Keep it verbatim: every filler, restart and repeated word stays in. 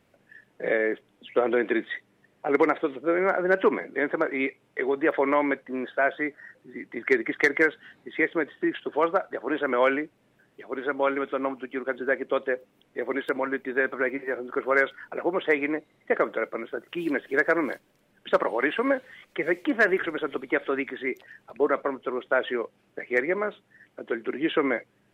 ε, στο Αντώνη Τρίτσι. Αλλά λοιπόν αυτό το θέμα αδυνατούμε. Είναι θέμα, εγώ διαφωνώ με την στάση της Κεντρικής Κέρκυρας σε σχέση με τη στήριξη του Φώσδα. Διαφωνήσαμε όλοι. Διαφωνήσαμε όλοι με τον νόμο του κ. Χατζηδάκη τότε. Διαφωνήσαμε όλοι ότι δεν έπρεπε να γίνει διαθροτικός φορέας. Αλλά όμως έγινε. Τι έκαμε τώρα, επαναστατική γυμναστική θα κάνουμε. Εμείς θα προχωρήσουμε και θα, εκεί θα δείξουμε σαν τοπική αυτοδιοίκηση αν μπορούμε να πάρουμε το εργοστάσιο στα χέρια μας, να το λειτουργήσουμε